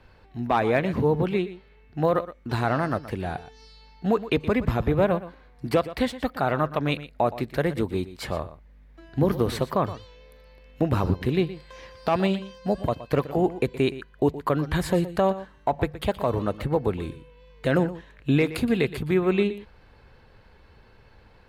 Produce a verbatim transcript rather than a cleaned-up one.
ବାୟାଣୀ ହୁଅ ବୋଲି ମୋର ଧାରଣା ନଥିଲା। ମୁଁ ଏପରି ଭାବିବାର ଯଥେଷ୍ଟ କାରଣ ତମେ ଅତୀତରେ ଯୋଗେଇଛ। ମୋର ଦୋଷ କ'ଣ? ମୁଁ ଭାବୁଥିଲି ତମେ ମୋ ପତ୍ରକୁ ଏତେ ଉତ୍କଣ୍ଠା ସହିତ ଅପେକ୍ଷା କରୁନଥିବ ବୋଲି, ତେଣୁ ଲେଖିବି ଲେଖିବି ବୋଲି